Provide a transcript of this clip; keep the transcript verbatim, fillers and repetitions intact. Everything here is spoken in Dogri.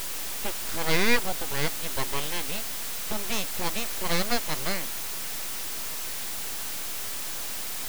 keren atau banyaknya bandel ini pun dicuri keren karena